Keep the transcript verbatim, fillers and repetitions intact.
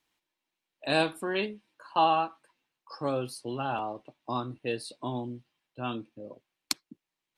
Every cock crows loud on his own dunghill.